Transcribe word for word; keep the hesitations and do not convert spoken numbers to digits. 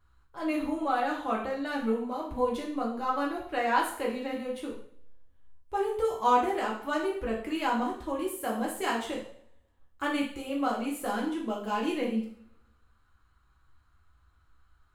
અને હું મારા હોટલના રૂમમાં ભોજન મંગાવવાનો પ્રયાસ કરી રહ્યો છું, પરંતુ ઓર્ડર આપવાની પ્રક્રિયામાં થોડી સમસ્યા છે અને તે મારી સાંજ બગાડી રહી.